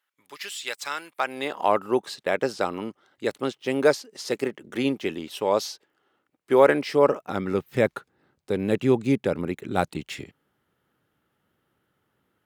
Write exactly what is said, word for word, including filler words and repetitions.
بہٕ چھس یژھان پننہِ آرڈرُک سٹیٹس زانُن یتھ مَنٛز Ching's secret green chilli sauce pure and sure املہٕ پھٮ۪کھ تہٕ نَٹی یوگی ٹٔرمٔرِک لاتے چھ۔